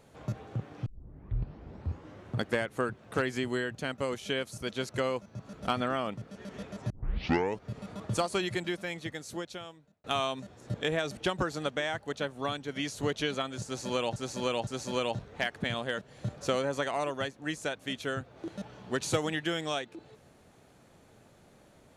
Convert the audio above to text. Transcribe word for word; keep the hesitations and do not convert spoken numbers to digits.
Like that for crazy weird tempo shifts that just go on their own. Sure. It's also, you can do things, you can switch them. Um, it has jumpers in the back, which I've run to these switches on this this little this little this little hack panel here. So it has like an auto re reset feature, which so when you're doing like